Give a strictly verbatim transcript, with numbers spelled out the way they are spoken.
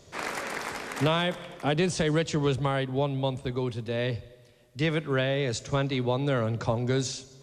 Now, I did say Richard was married one month ago today. David Ray is twenty-one there on congas.